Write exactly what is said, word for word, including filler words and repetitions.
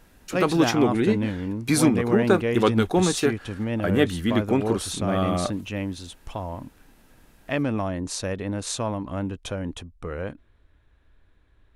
Там было очень много людей, безумно круто, и в одной комнате они объявили конкурс на... Emmeline said in a solemn undertone to Bert,